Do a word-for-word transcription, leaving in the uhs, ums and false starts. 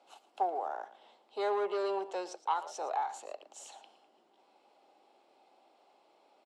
four. Here we're dealing with those oxoacids.